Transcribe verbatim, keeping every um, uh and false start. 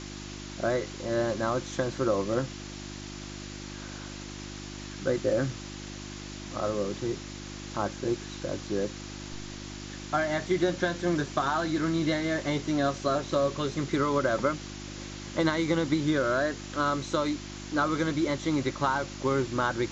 Alright, uh, now it's transferred over. Right there. Auto rotate. Hotfix. That's it. Alright, after you're done transferring the file, you don't need any anything else left, so close the computer or whatever. And now you're gonna be here, alright? Um, so now we're gonna be entering into cloud where's Modric